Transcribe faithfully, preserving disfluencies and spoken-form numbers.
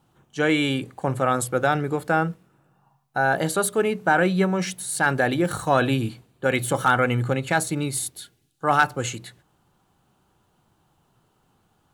جایی کنفرانس بدن میگفتن احساس کنید برای یه مشت صندلی خالی دارید سخنرانی میکنید، کسی نیست، راحت باشید.